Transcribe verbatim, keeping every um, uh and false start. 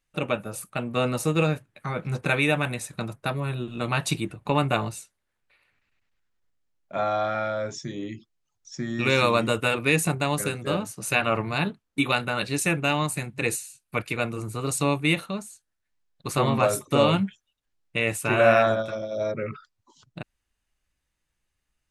Cuatro patas. Cuando nosotros, a ver, nuestra vida amanece, cuando estamos en lo más chiquito, ¿cómo andamos? Ah, sí, sí, Luego, cuando sí, atardece, andamos creo en que dos, o sea, normal. Y cuando anochece, andamos en tres. Porque cuando nosotros somos viejos, con usamos bastón. bastón. Exacto. Claro.